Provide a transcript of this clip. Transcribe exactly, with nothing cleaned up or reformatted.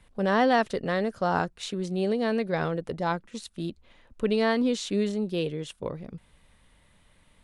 When I left at nine o'clock, she was kneeling on the ground at the doctor's feet, putting on his shoes and gaiters for him.